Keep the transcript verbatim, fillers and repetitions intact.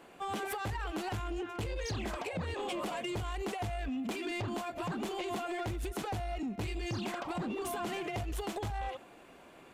For long, long, give me more, give me more. For the man them, give me more, but more. If I'm ready for spend, give me more, but more. Solid them for go.